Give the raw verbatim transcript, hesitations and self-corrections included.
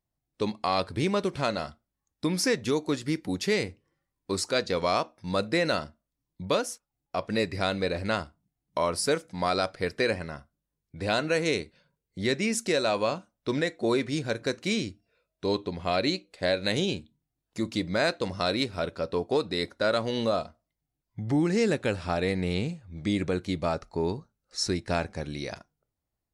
तुम आंख भी मत उठाना। तुमसे जो कुछ भी पूछे उसका जवाब मत देना। बस अपने ध्यान में रहना और सिर्फ माला फेरते रहना। ध्यान रहे, यदि इसके अलावा तुमने कोई भी हरकत की तो तुम्हारी खैर नहीं, क्योंकि मैं तुम्हारी हरकतों को देखता रहूंगा। बूढ़े लकड़हारे ने बीरबल की बात को स्वीकार कर लिया।